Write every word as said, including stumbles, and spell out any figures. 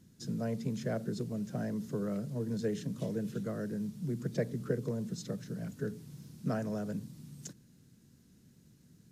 in nineteen chapters at one time for an organization called InfraGard, and we protected critical infrastructure after nine eleven.